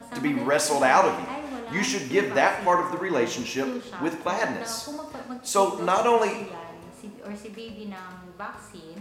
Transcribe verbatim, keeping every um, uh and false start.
to be wrestled out of you. You should give that part of the relationship with gladness. So not only